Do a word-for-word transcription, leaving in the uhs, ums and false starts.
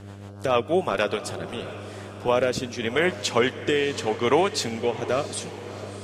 다고 말하던 사람이 부활하신 주님을 절대적으로 증거하다